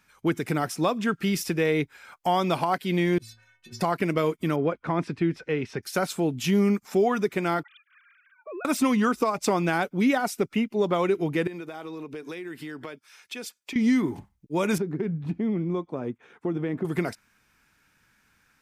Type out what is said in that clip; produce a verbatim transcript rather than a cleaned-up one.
with the Canucks. Loved your piece today on the Hockey News, just talking about, you know, what constitutes a successful June for the Canucks. Let us know your thoughts on that. We asked the people about it. We'll get into that a little bit later here, but just to you, what does a good June look like for the Vancouver Canucks?